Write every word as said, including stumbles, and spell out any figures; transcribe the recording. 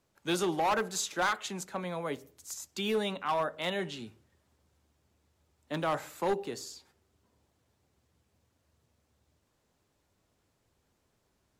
There's a lot of distractions coming our way, stealing our energy and our focus.